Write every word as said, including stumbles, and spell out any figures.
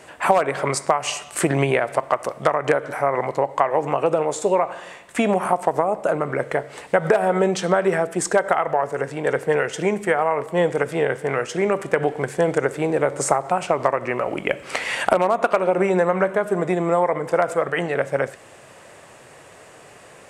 حوالي خمسة عشر بالمئة فقط درجات الحرارة المتوقعة العظمى غدا والصغرى في محافظات المملكة. نبدأها من شمالها في سكاكا أربعة وثلاثين إلى اثنين وعشرين، في عرار اثنين وثلاثين إلى اثنين وعشرين، وفي تبوك من اثنين وثلاثين إلى تسعة عشر درجة مئوية. المناطق الغربية من المملكة في المدينة المنورة من ثلاثة وأربعين إلى ثلاثين.